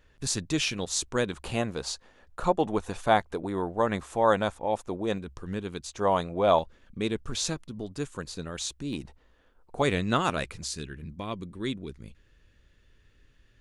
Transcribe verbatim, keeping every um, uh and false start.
This additional spread of canvas, coupled with the fact that we were running far enough off the wind to permit of its drawing well, made a perceptible difference in our speed. Quite a knot, I considered, and Bob agreed with me.